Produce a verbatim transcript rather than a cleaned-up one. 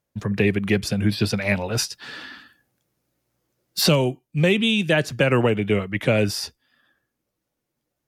from David Gibson, who's just an analyst. So maybe that's a better way to do it, because